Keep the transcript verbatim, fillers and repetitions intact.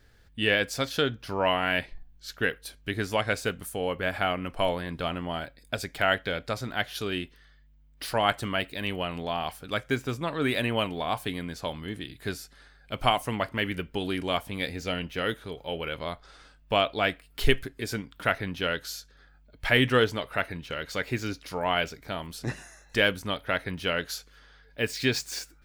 Yeah, it's such a dry script because, like I said before about how Napoleon Dynamite as a character doesn't actually try to make anyone laugh. Like, there's there's not really anyone laughing in this whole movie because apart from like maybe the bully laughing at his own joke or, or whatever, but like Kip isn't cracking jokes. Pedro's not cracking jokes. Like, he's as dry as it comes. Deb's not cracking jokes. It's just